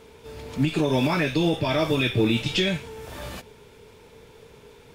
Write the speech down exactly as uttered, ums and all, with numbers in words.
Microromane, două parabole politice.